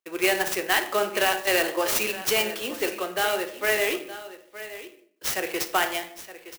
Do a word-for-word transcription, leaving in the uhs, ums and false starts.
Seguridad Nacional contra el alguacil Jenkins del condado de Frederick, Sergio España.